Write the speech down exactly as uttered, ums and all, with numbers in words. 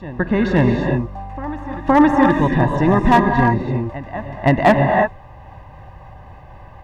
fabrication, pharmaceutical testing or packaging, and F.